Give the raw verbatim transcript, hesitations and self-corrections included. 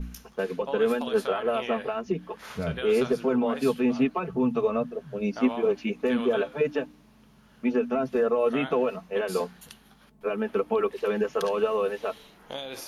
hasta que posteriormente se traslada a San Francisco. Claro. Ese fue el motivo principal, junto con otros municipios existentes a la fecha. Villa El Trance de Rollito, bueno, eran los realmente los pueblos que se habían desarrollado en esa